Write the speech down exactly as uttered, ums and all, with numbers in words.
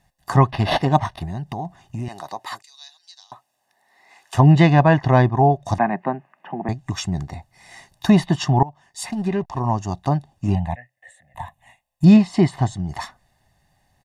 그렇게 시대가 바뀌면 또 유행가도 바뀌어가야 합니다. 경제개발 드라이브로 고단했던 천구백육십 년대 트위스트 춤으로 생기를 불어넣어 주었던 유행가를 듣습니다. 이 시스터즈입니다.